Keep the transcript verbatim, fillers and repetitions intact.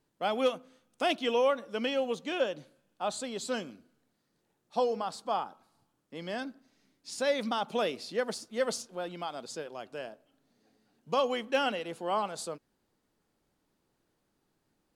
Right? We'll, thank you, Lord. The meal was good. I'll see you soon. Hold my spot. Amen? Save my place. You ever, you ever, well, you might not have said it like that. But we've done it, if we're honest.